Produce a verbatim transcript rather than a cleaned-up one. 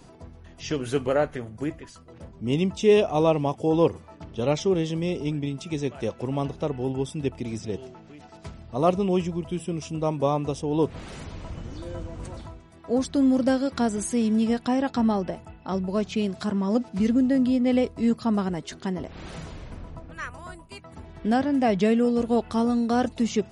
щоб забирати вбитих з поля. Менимче алар макоолор. Жарашуу режими эң биринчи кезекте курмандыктар болбосун деп киргизилет. Алардын ой жүгүртүүсүн ушундан баамдаса болот. Оштун мурдагы казысы эмнеге кайра камалды? Ал буга чейин кармалып, бир күндөн кийин эле үй камагына чыккан эле. Нарында жайлоолорго калың кар түшүп,